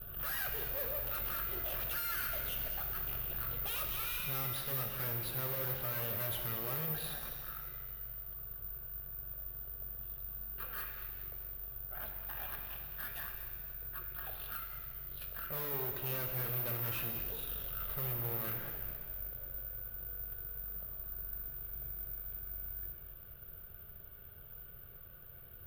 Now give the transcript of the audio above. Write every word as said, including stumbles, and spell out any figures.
No, I'm still not friends. How about if I ask for alliance? Oh, okay, I haven't got a mission. Tell me more.